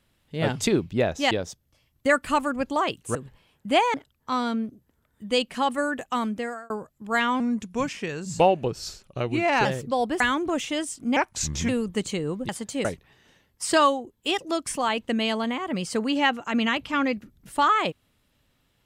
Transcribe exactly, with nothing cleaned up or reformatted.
Yeah. A tube, yes, yeah. yes. They're covered with lights. Right. Then um, they covered, um, there are round bushes. Bulbous, I would yes, say. Yes, bulbous. Round bushes next mm-hmm. to the tube. That's a tube. Right. So it looks like the male anatomy. So we have, I mean, I counted five